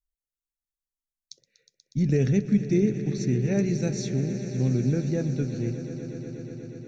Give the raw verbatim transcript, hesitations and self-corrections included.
Il est réputé pour ses réalisations dans le neuvième degré.